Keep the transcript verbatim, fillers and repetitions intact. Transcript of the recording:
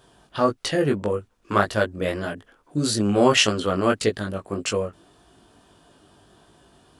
"How terrible," muttered Bernard, whose emotions were not yet under control.